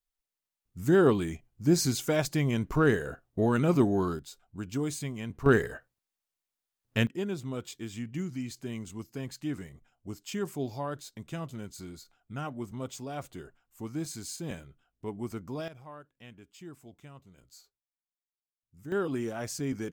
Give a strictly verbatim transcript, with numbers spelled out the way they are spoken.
Verily, this is fasting and prayer, or in other words, rejoicing in prayer. And inasmuch as you do these things with thanksgiving, with cheerful hearts and countenances, not with much laughter, for this is sin, but with a glad heart and a cheerful countenance. Verily I say that